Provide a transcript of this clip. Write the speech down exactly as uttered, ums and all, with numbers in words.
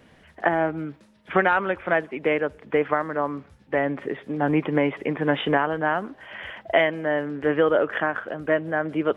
Um, voornamelijk vanuit het idee dat Dave Warmerdam Band is nou niet de meest internationale naam. En uh, we wilden ook graag een bandnaam die wat